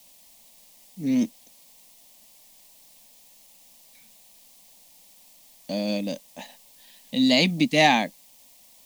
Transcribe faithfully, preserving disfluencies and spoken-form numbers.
مم. آه لا. اللعيب بتاعك